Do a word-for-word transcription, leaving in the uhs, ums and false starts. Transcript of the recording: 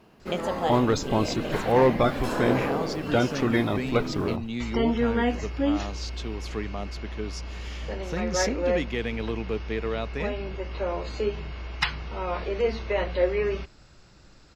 It's a pleasure. Unresponsive to oral baclofen, dantrolene and Flexeril. Bend your legs, please. The past two or three months because things right seem to be getting a little bit better out there. The toe. See, uh, it is bent. I really.